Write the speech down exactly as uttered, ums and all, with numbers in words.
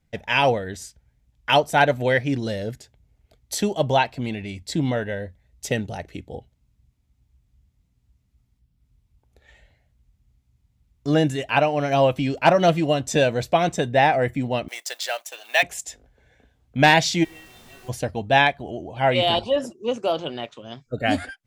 hours outside of where he lived to a black community to murder ten black people. Lindsay, I don't want to know if you, I don't know if you want to respond to that or if you want me to jump to the next mass shooting. We'll circle back. How are you? Yeah, feeling? just just go to the next one. Okay.